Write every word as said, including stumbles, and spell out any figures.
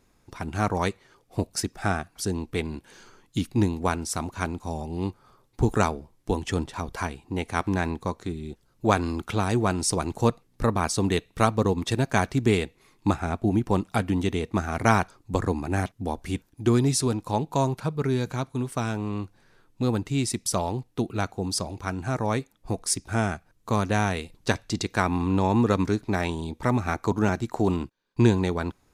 สองพันห้าร้อยหกสิบห้าซึ่งเป็นอีกหนึ่งวันสำคัญของพวกเราปวงชนชาวไทยนะครับนั่นก็คือวันคล้ายวันสวรรคตพระบาทสมเด็จพระบรมชนกาธิเบศรมหาภูมิพลอดุลยเดชมหาราชบรมนาถบพิตรโดยในส่วนของกองทัพเรือครับคุณผู้ฟังเมื่อวันที่สิบสองตุลาคมสองพันห้าร้อยหกสิบห้าก็ได้จัดกิจกรรมน้อมรำลึกในพระมหากรุณาธิคุณเนื่องในวัน